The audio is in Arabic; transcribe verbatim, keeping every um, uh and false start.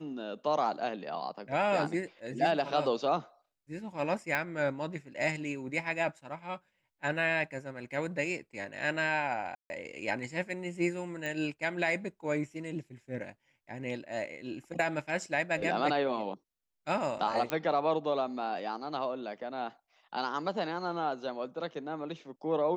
طار على الاهلي اه اعتقد اه يعني. زي- زيزو الاهلي خلاص. خده صح. زيزو خلاص يا عم ماضي في الاهلي، ودي حاجه بصراحه انا كزملكاوي اتضايقت. يعني انا يعني شايف ان زيزو من الكام لعيب الكويسين اللي في الفرقه. يعني ال- الفرقه ما فيهاش لعيبه جامده للامانه ايوه كتير. هو ده اه. على فكره برضه، لما يعني انا هقول لك، انا انا عامه يعني انا زي ما قلت لك ان انا ماليش في الكوره